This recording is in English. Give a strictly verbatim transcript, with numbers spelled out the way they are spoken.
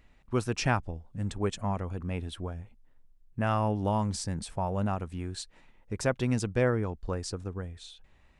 It was the chapel into which Otto had made his way, now long since fallen out of use, excepting as a burial place of the race.